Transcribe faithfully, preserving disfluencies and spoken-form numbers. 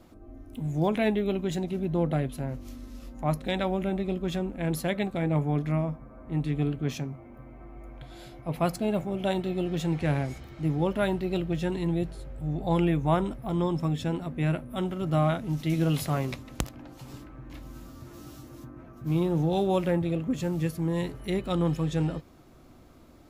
वोल्टा integral equation की भी दो टाइप्स हैं, first kind of वोल्टा integral equation and second kind of वोल्टा integral equation. अब first kind of वोल्टा integral equation क्या है? The वोल्टा integral equation in which only one unknown function appear under the integral sign. Mean वो वोल्टा integral equation जिसमें एक unknown function